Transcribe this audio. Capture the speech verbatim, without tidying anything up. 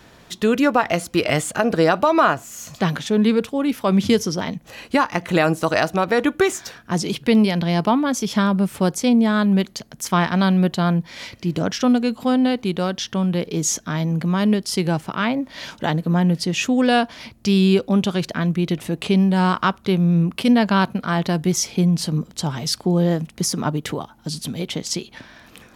Studio bei S B S, Andrea Bommers. Dankeschön, liebe Trudi, ich freue mich hier zu sein. Ja, erklär uns doch erstmal, wer du bist. Also ich bin die Andrea Bommers. Ich habe vor zehn Jahren mit zwei anderen Müttern die Deutschstunde gegründet. Die Deutschstunde ist ein gemeinnütziger Verein oder eine gemeinnützige Schule, die Unterricht anbietet für Kinder ab dem Kindergartenalter bis hin zum, zur Highschool, bis zum Abitur, also zum H S C.